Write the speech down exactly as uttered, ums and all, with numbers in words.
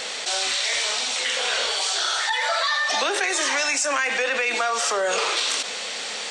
Blueface is really somebody bitter baby mother for real.